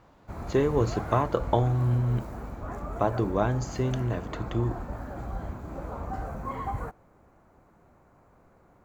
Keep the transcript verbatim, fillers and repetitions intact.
There was but on but one thing left to do.